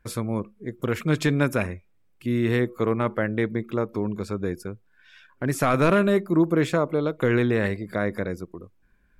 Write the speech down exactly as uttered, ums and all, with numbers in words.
समोर एक प्रश्नचिन्हच आहे की हे कोरोना पॅन्डेमिकला तोंड कसं द्यायचं आणि साधारण एक रूपरेषा आपल्याला कळलेली आहे की काय करायचं पुढं.